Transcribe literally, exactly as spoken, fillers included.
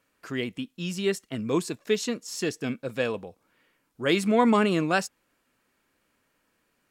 Create the easiest and most efficient system available. Raise more money in less